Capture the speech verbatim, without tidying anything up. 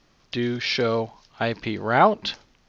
do show I P route.